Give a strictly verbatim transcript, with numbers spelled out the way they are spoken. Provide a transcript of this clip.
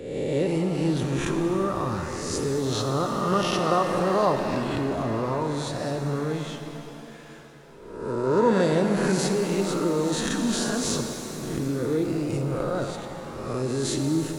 In his pure eyes there was not much about Ferralti to arouse admiration. The little man considered his girls too sensible to be greatly impressed by this youth